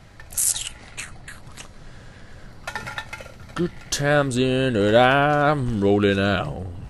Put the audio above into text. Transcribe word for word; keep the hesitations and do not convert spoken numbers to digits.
Good times in it, I'm rolling out.